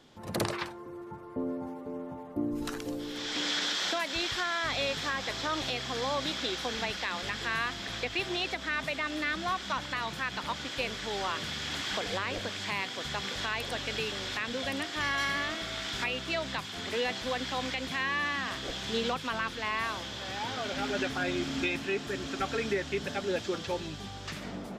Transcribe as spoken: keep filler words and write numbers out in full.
สวัสดีค่ะเอค่ะจากช่องเอทาโร่วิถีคนวัยเก่านะคะเดี๋ยวคลิปนี้จะพาไปดำน้ำรอบเกาะเต่าค่ะกับออกซิเจนทัวร์กดไลค์กดแชร์กดซับสไครบ์กดกระดิ่งตามดูกันนะคะไปเที่ยวกับเรือชวนชมกันค่ะมีรถมารับแล้วแล้วนะครับเราจะไปเดย์ทริปเป็น snorkeling day trip นะครับเรือชวนชม